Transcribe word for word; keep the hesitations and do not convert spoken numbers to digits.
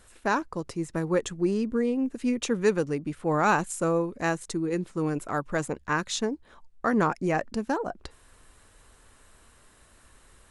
faculties by which we bring the future vividly before us so as to influence our present action are not yet developed.